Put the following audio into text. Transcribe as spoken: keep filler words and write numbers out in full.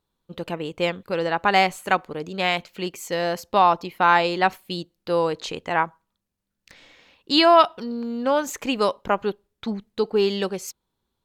che avete, quello della palestra oppure di Netflix, Spotify, l'affitto, eccetera. Io non scrivo proprio tutto quello che